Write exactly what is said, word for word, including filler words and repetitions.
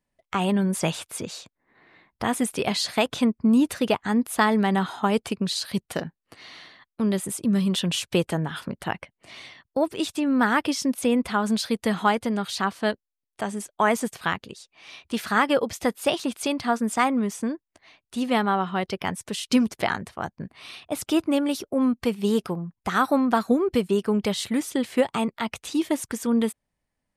einundsechzig. Das ist die erschreckend niedrige Anzahl meiner heutigen Schritte. Und es ist immerhin schon später Nachmittag. Ob ich die magischen zehntausend Schritte heute noch schaffe, das ist äußerst fraglich. Die Frage, ob es tatsächlich zehntausend sein müssen, die werden wir aber heute ganz bestimmt beantworten. Es geht nämlich um Bewegung, darum, warum Bewegung der Schlüssel für ein aktives, gesundes